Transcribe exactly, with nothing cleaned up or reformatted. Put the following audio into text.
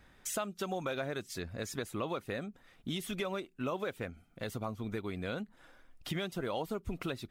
삼 점 오 메가헤르츠 에스비에스 러브 에프엠, 이수경의 러브 에프엠에서 방송되고 있는 김현철의 어설픈 클래식